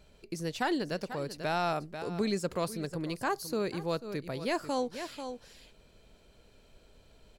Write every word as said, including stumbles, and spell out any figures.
изначально, да, такое, у тебя, у тебя были запросы на коммуникацию, на коммуникацию, и вот ты поехал, вот ты поехал